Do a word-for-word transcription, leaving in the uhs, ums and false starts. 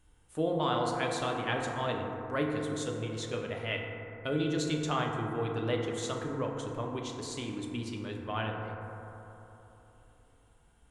Four miles outside the outer island, breakers were suddenly discovered ahead, only just in time to avoid the ledge of sunken rocks upon which the sea was beating most violently.